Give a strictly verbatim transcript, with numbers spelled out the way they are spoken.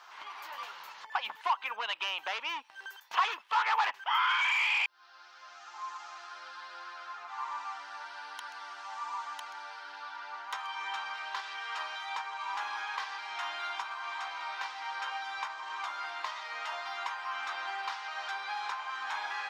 How you fucking win a game, baby? How you fucking win it?